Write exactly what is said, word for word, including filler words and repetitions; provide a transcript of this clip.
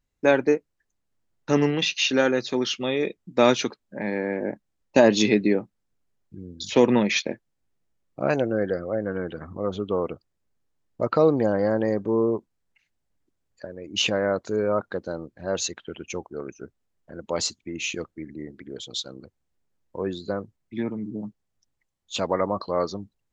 şirketlerde tanınmış kişilerle çalışmayı daha çok eee, tercih ediyor. Hmm. Sorun o işte. Aynen öyle, aynen öyle. Orası doğru. Bakalım ya, yani bu, yani iş hayatı hakikaten her sektörde çok yorucu. Yani basit bir iş yok, bildiğin biliyorsun sen de. O yüzden Biliyorum biliyorum. çabalamak lazım.